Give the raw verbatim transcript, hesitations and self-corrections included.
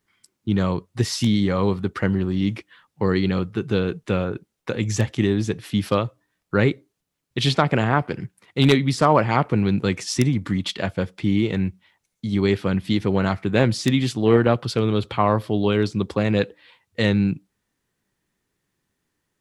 you know, the C E O of the Premier League or, you know, the the the, the executives at FIFA, right? It's just not going to happen. And, you know, we saw what happened when like City breached F F P and UEFA and FIFA went after them. City just lawyered up with some of the most powerful lawyers on the planet, and